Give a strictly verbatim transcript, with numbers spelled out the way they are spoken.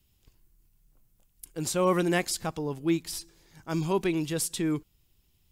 And so over the next couple of weeks, I'm hoping just to